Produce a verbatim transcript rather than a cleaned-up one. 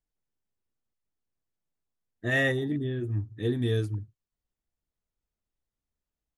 É, ele mesmo, ele mesmo.